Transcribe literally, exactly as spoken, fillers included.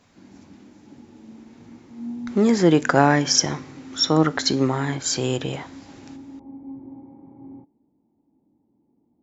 не зарекайся сорок седьмая серия